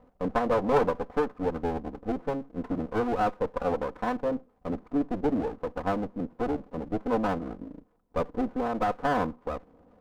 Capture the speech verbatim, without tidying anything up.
and find out more about the perks we have available to patrons, including early access to all of our content and exclusive videos like behind-the-scenes footage and additional manga reviews. That's patreon dot com slash